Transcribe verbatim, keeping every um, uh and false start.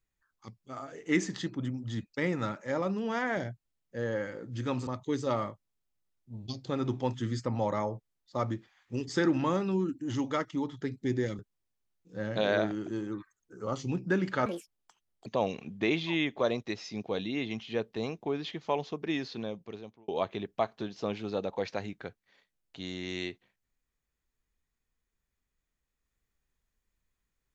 A- a- Esse tipo de, de pena, ela não é, é, digamos, uma coisa bacana do ponto de vista moral, sabe? Um ser humano julgar que outro tem que perder ela. É, É, eu, eu, eu acho muito delicado isso. então, desde quarenta e cinco ali, a gente já tem coisas que falam sobre isso, né? Por exemplo, aquele Pacto de São José da Costa Rica, que